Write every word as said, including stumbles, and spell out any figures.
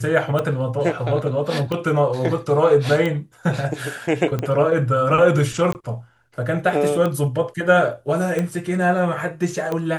هي حماة الوطن، حماة الوطن، وكنت نا- وكنت رائد باين. كنت رائد رائد الشرطة. فكان تحت شوية ضباط كده، ولا امسك هنا، انا ما حدش يقول لا